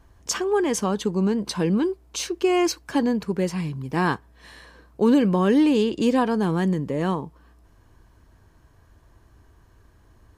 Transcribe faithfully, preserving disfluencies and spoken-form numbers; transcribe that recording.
창원에서 조금은 젊은 축에 속하는 도배사입니다. 오늘 멀리 일하러 나왔는데요.